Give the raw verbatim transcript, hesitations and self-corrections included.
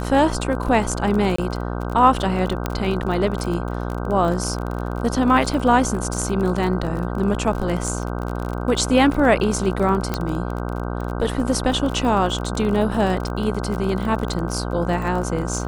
first request I made, after I had obtained my liberty, was that I might have license to see Mildendo, the metropolis, which the Emperor easily granted me, but with the special charge to do no hurt either to the inhabitants or their houses.